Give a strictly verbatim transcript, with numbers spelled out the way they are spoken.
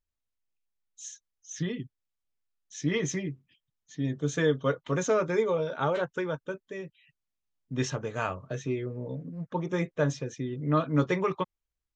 Sí, sí, sí. Sí, entonces, por, por eso te digo, ahora estoy bastante desapegado, así, como un poquito de distancia, así. No, no tengo el